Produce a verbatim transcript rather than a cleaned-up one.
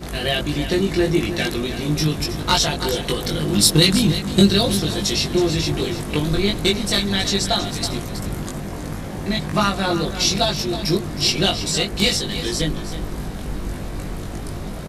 Reabilitării clădirii teatrului din Giurgiu. Așa că tot răul spre bine. Între optsprezece și douăzeci și doi octombrie, ediția din acest an festiv va avea loc și la Giurgiu și la Ruse, piese de prezent.